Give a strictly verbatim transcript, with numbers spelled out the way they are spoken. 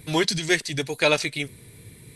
muito divertida porque ela fica